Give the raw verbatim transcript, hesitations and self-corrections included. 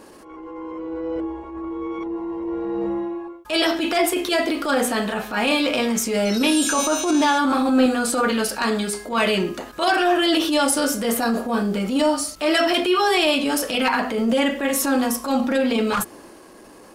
El Hospital Psiquiátrico de San Rafael en la Ciudad de México fue fundado más o menos sobre los años cuarenta por los religiosos de San Juan de Dios. El objetivo de ellos era atender personas con problemas